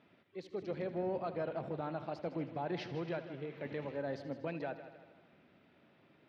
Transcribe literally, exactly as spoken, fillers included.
इसको जो है वो अगर खुदा न खास्ता कोई बारिश हो जाती है, गड्ढे वगैरह इसमें बन जाते हैं,